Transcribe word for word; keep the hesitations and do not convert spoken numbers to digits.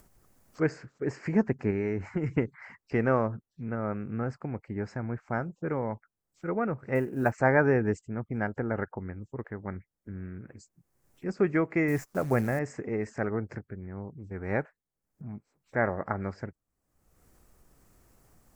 Pues, pues fíjate que, que no, no, no es como que yo sea muy fan, pero, pero bueno, el- la saga de Destino Final te la recomiendo porque, bueno, mm, es- pienso yo que está buena, es, es algo entretenido de ver. Mm, Claro, a no ser